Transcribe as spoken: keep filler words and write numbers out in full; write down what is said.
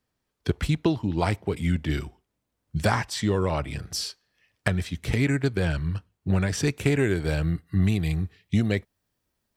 The people who like what you do, that's your audience. And if you cater to them, when I say cater to them, meaning you make